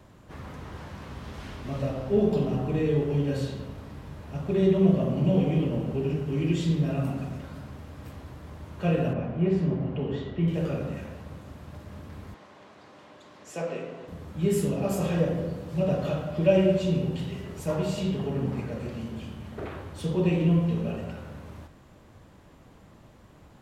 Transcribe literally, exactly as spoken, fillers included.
また多くの悪霊を追い出し、悪霊どもが物を言うのをお許しにならなかった。彼らはイエスのことを知っていたからである。さて、イエスは朝早く、まだ暗いうちに起きて、寂しいところに出かけていき、そこで祈っておられた。